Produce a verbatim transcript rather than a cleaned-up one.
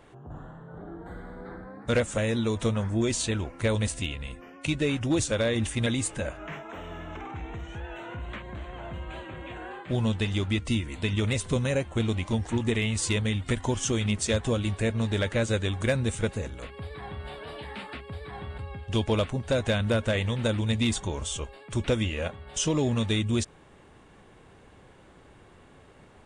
Raffaello Otono vs Luca Onestini, chi dei due sarà il finalista?. Uno degli obiettivi degli Oneston era quello di concludere insieme il percorso iniziato all'interno della casa del Grande Fratello. Dopo la puntata andata in onda lunedì scorso, tuttavia, solo uno dei due